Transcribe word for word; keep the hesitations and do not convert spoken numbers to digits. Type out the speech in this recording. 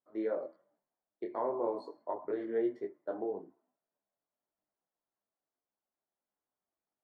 the Earth. It almost obliterated the Moon.